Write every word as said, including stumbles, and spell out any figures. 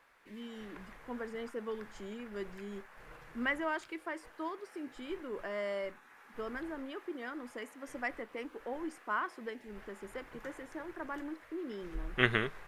de, de convergência evolutiva, de... Mas eu acho que faz todo sentido, é, pelo menos na minha opinião, não sei se você vai ter tempo ou espaço dentro do T C C, porque o T C C é um trabalho muito pequenininho, né? Uhum.